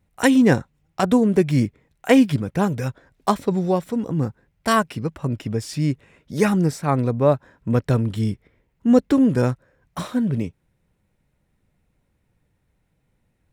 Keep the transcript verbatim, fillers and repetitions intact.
ꯑꯩꯅ ꯑꯗꯣꯝꯗꯒꯤ ꯑꯩꯒꯤ ꯃꯇꯥꯡꯗ ꯑꯐꯕ ꯋꯥꯐꯝ ꯑꯃ ꯇꯥꯈꯤꯕ ꯐꯪꯈꯤꯕꯁꯤ ꯌꯥꯝꯅ ꯁꯥꯡꯂꯕ ꯃꯇꯝꯒꯤ ꯃꯇꯨꯡꯗ ꯑꯍꯥꯟꯕꯅꯤ꯫